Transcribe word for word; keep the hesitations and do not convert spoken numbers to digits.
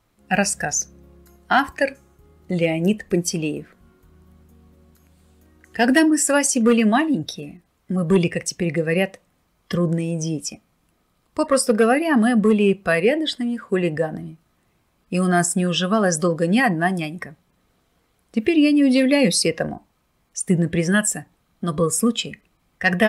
Рассказ. Автор Леонид Пантелеев. Когда мы с Васей были маленькие, мы были, как теперь говорят, трудные дети. Попросту говоря, мы были порядочными хулиганами. И у нас не уживалась долго ни одна нянька. Теперь я не удивляюсь этому. Стыдно признаться, но был случай, когда